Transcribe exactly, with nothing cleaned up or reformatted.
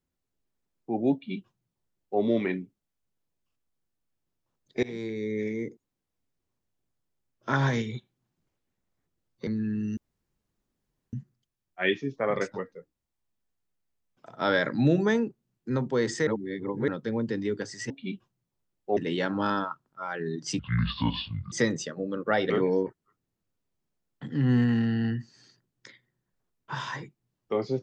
Fubuki o Mumen. Eh, ay. En... Ahí sí está la respuesta. A ver, Mumen no puede ser, creo, bueno, tengo entendido que así se o le llama al ciclista licencia, Mumen Rider. Pero... Mm... Ay. Entonces